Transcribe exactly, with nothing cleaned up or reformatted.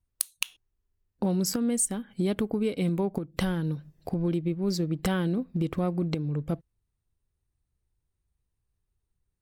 Omusomesa yatukubye embooko ttaano ku buli bibuuzo bitaano bye twagudde mu lupapula.